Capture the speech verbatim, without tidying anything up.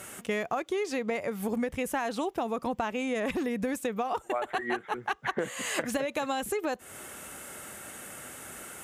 Que, OK, j'ai, ben, vous remettrez ça à jour, puis on va comparer euh, les deux, c'est bon? Ouais, c'est ça. Vous avez commencé votre...